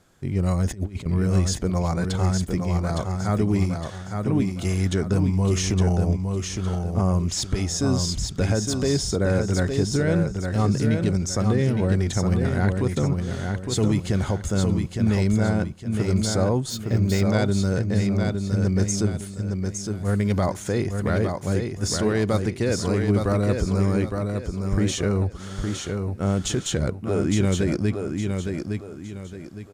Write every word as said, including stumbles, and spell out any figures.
You know, I think we can really you know, spend a lot of time really thinking about time how do we how do we gauge the emotional the emotional um, spaces, um, the headspace that our that our kids are in that on any given Sunday or anytime we interact with them, so we can help them name that for themselves and name that in the name that in the midst of in the midst of learning about faith, right? Like the story about the kid, like we brought up in the like brought up in the pre-show pre-show chit chat. You know, they you know they you know they